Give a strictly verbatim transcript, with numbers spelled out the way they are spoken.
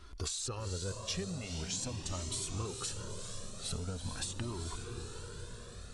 The son is a chimney which sometimes smokes. So does my stove.